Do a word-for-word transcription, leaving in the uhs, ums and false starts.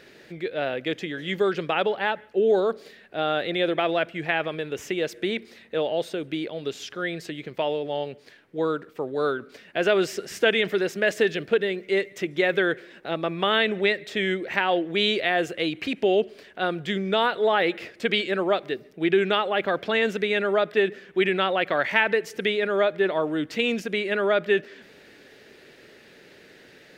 Uh, go to your YouVersion Bible app or uh, any other Bible app you have. I'm in the C S B. It'll also be on the screen so you can follow along word for word. As I was studying for this message and putting it together, uh, my mind went to how we as a people um, do not like to be interrupted. We do not like our plans to be interrupted. We do not like our habits to be interrupted, our routines to be interrupted.